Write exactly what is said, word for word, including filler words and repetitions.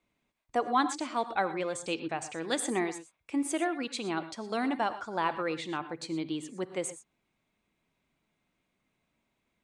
that wants to help our real estate investor listeners consider reaching out to learn about collaboration opportunities with this